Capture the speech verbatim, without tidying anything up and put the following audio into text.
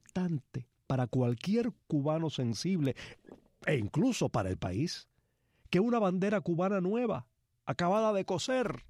impactante para cualquier cubano sensible, e incluso para el país, que una bandera cubana nueva, acabada de coser,